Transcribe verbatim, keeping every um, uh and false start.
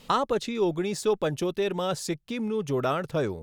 આ પછી ઓગણીસસો પંચોતેરમાં સિક્કિમનું જોડાણ થયું.